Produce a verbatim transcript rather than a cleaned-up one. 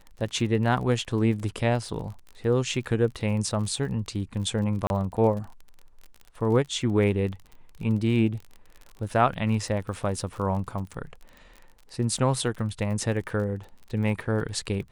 that she did not wish to leave the castle till she could obtain some certainty concerning Valancourt, for which she waited, indeed, without any sacrifice of her own comfort, since no circumstance had occurred to make her escape